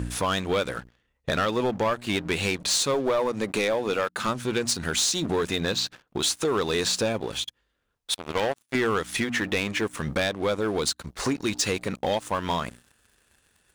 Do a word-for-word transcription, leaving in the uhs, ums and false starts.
fine weather, and our little barkie had behaved so well in the gale that our confidence in her seaworthiness was thoroughly established, so that all fear of future danger from bad weather was completely taken off our mind.